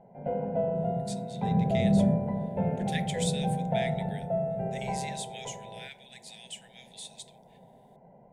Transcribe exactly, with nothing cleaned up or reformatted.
Toxins lead to cancer. Protect yourself with MagnaGrip, the easiest, most reliable exhaust removal system.